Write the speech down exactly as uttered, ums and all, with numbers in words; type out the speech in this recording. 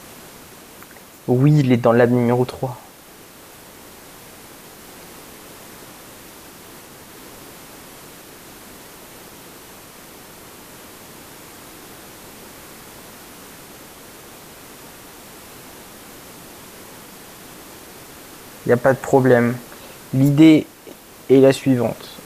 Oui, il est dans lab numéro trois. Il n'y a pas de problème. L'idée est la suivante.